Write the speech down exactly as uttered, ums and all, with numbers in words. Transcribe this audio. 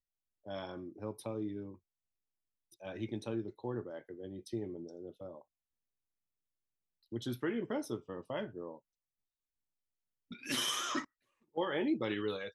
Um, he'll tell you, uh, he can tell you the quarterback of any team in the N F L, which is pretty impressive for a five-year-old. Or anybody, really. I